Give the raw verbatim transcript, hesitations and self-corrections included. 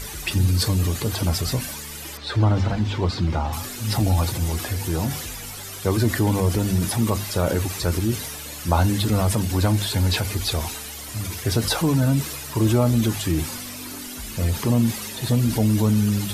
빈손으로 떨쳐나서서 수많은 사람이 죽었습니다. 성공하지도 못했고요. 여기서 교훈을 얻은 선각자, 애국자들이 만주로 나서 무장투쟁을 시작했죠. 그래서 처음에는 부르주아 민족주의 또는 조선봉건